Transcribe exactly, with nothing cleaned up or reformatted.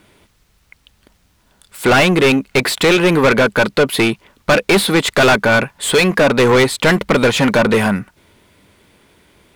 Flying ring ਇੱਕ still ring ਵਰਗਾ ਕਰਤੱਬ ਸੀ, ਪਰ ਇਸ ਵਿੱਚ ਕਲਾਕਾਰ ਸਵਿੰਗ ਕਰਦੇ ਹੋਏ ਸਟੰਟ ਪ੍ਰਦਰਸ਼ਨ ਕਰਦੇ ਹਨ।